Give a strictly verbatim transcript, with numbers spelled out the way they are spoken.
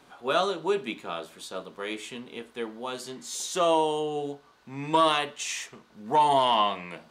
Well, it would be cause for celebration if there wasn't so much wrong.